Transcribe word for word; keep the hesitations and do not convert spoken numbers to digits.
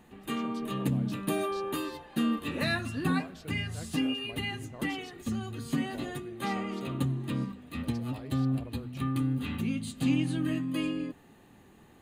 Each teaser